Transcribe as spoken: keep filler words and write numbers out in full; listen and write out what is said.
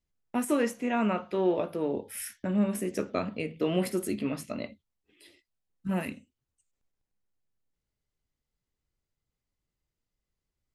あ、そうです。テラーナと、あと、名前忘れちゃった。えっと、もう一つ行きましたね。はい。